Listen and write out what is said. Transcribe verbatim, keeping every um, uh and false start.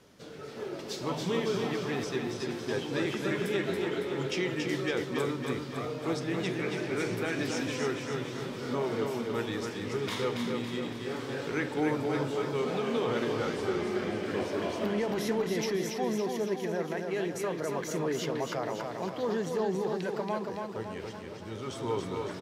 Вот мы в Днепре семьдесят пять, на их примере учили ребят молодых. После них рождались еще новые футболисты. Ну, там и Рыкун, ну, много ребят. Ну, я бы сегодня еще и вспомнил все-таки, наверное, и Александра Максимовича Макарова. Он тоже сделал много для команды. Конечно, безусловно.